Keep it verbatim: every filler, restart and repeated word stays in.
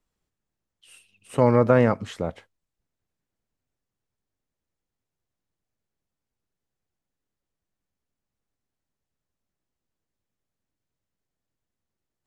Sonradan yapmışlar.